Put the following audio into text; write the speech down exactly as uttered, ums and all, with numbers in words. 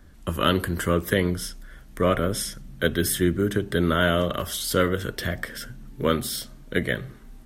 of uncontrolled things brought us a distributed denial of service attack once again.